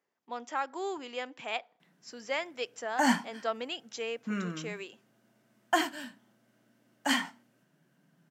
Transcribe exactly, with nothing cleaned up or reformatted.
Montague William Pett, Suzanne Victor, uh, and Dominic J. Puthucheary. Hmm. Uh.